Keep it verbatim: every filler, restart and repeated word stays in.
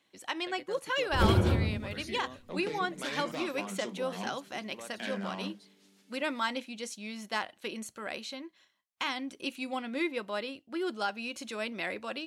I mean, like, like we'll tell you our ulterior motive. Yeah, okay. We want to help you accept yourself and accept your body. We don't mind if you just use that for inspiration. And if you want to move your body, we would love you to join Merry Body.